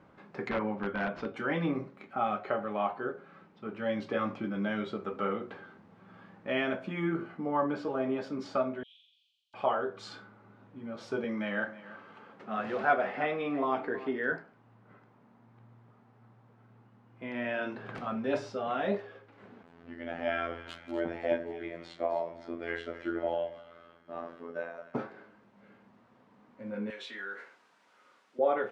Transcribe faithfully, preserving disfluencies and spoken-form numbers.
to go over that. It's a draining uh, cover locker, so it drains down through the nose of the boat. And a few more miscellaneous and sundry parts, you know, sitting there. Uh, you'll have a hanging locker here. And on this side, you're going to have where the head will be installed. So there's the through hole uh, for that. And then there's your water